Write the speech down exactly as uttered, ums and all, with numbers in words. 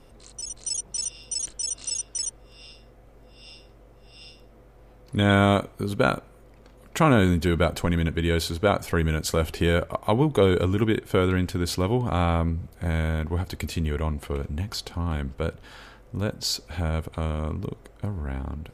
Now, there's about, I'm trying to only do about twenty minute videos, so there's about three minutes left here. I will go a little bit further into this level, um, and we'll have to continue it on for next time, but let's have a look around